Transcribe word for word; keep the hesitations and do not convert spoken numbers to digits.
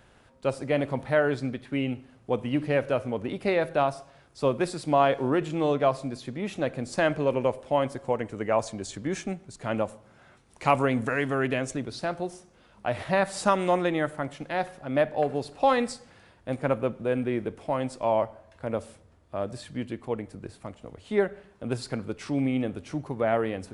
Just again a comparison between what the U K F does and what the E K F does. So this is my original Gaussian distribution. I can sample a lot of points according to the Gaussian distribution. It's kind of covering very, very densely with samples. I have some nonlinear function f. I map all those points, and kind of the, then the, the points are kind of uh, distributed according to this function over here. And this is kind of the true mean and the true covariance,